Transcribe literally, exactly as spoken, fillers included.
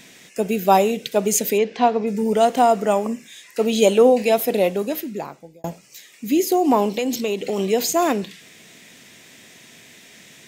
कभी वाइट, कभी सफ़ेद था, कभी भूरा था, ब्राउन, कभी येलो हो गया, फिर रेड हो गया, फिर ब्लैक हो गया. We saw mountains made only of sand.